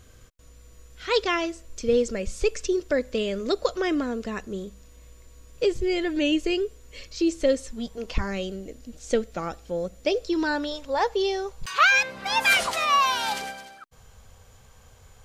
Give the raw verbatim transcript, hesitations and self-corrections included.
Hi guys! Today is my sixteenth birthday and look what my mom got me. Isn't it amazing? She's so sweet and kind, and so thoughtful. Thank you, Mommy. Love you. Happy birthday!